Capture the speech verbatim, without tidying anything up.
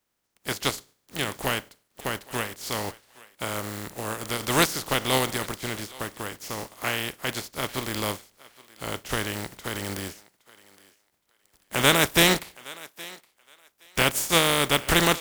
is just, you know, quite quite great. So, um, or the the risk is quite low and the opportunity is quite great. So I I just absolutely love uh, trading trading in these. And then I think that's uh, that pretty much